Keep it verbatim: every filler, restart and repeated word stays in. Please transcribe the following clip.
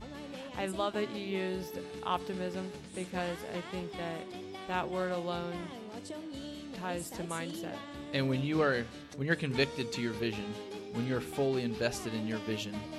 I love that you used optimism, because I think that that word alone ties to mindset. And when you are when you're convicted to your vision, when you're fully invested in your vision,